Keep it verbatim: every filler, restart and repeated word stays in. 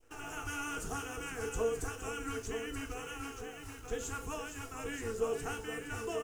تو تبرکی میبرم که شفای مریضا